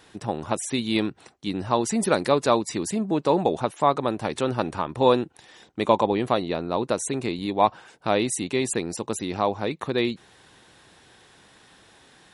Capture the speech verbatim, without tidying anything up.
同核試驗，然後先至能夠就朝鮮半島無核化嘅問題進行談判。美國國務院發言人紐特星期二話，喺時機成熟嘅時候，喺佢哋